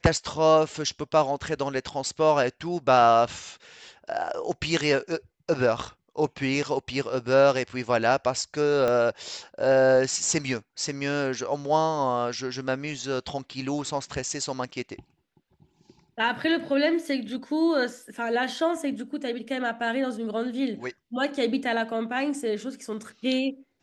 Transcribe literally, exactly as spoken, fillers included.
catastrophe, je peux pas rentrer dans les transports et tout, bah, pff, euh, au pire, euh, euh, Uber. Au pire, au pire Uber, et puis voilà, parce que euh, euh, c'est mieux. C'est mieux. Je- au moins, euh, je, je m'amuse euh, tranquillou, sans stresser, sans m'inquiéter. Bah, Après, le problème, c'est que du coup, euh, c- enfin, la chance, c'est que du coup, tu habites quand même à Paris, dans une grande ville. Oui. Moi qui habite à la campagne, c'est des choses qui sont très